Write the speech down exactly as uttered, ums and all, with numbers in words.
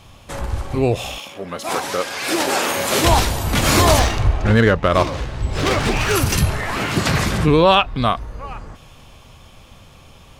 Oh, almost bricked it. I need to get better. No.